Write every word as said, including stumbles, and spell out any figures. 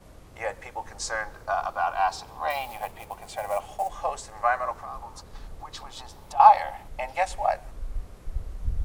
You had people concerned uh, about acid rain. You had people concerned about a whole host of environmental problems, which was just dire. And guess what?